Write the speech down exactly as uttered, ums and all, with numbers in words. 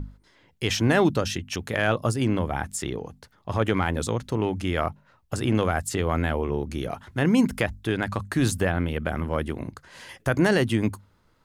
És ne utasítsuk el az innovációt. A hagyomány az ortológia, az innováció a neológia. Mert mindkettőnek a küzdelmében vagyunk. Tehát ne legyünk